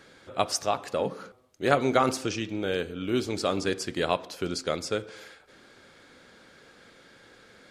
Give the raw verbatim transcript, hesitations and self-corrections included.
abstrakt auch. Wir haben ganz verschiedene Lösungsansätze gehabt für das Ganze.